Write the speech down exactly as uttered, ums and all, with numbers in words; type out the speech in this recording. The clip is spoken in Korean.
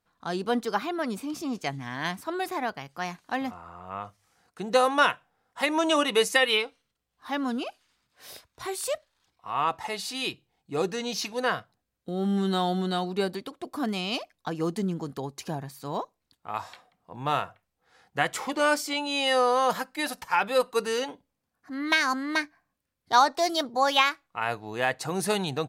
어, 이번 주가 할머니 생신이잖아. 선물 사러 갈 거야. 얼른. 아, 근데 엄마, 할머니 올해 몇 살이에요? 할머니? 팔십? 아, 팔십. 여든이시구나. 어머나 어머나, 우리 아들 똑똑하네. 아, 여든인 건 또 어떻게 알았어? 아, 엄마, 나 초등학생이에요. 학교에서 다 배웠거든. 엄마 엄마, 여든이 뭐야? 아이고, 야 정선이, 넌